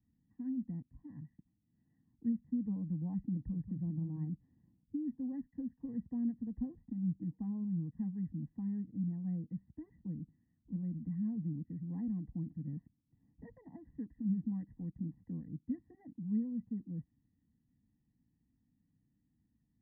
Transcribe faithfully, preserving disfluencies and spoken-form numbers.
find that past. Liz Tebow of the Washington Post is on the line. He's the West Coast correspondent for the Post, and he's been following recovery from the fires in L A, especially related to housing, which is right on point for this. Here's an excerpt from his March fourteenth story. Dissonant real estate lists